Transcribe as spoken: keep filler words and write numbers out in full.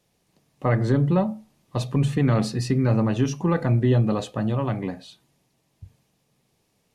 Per exemple, els punts finals i signes de majúscula canvien de l'espanyol a l'anglès.